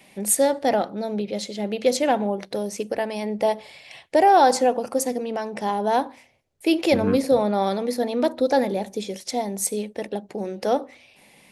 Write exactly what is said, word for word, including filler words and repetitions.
Friends, però non mi piace, cioè mi piaceva molto sicuramente, però c'era qualcosa che mi mancava finché non mi Mhm. sono, non mi sono imbattuta nelle arti circensi, per l'appunto.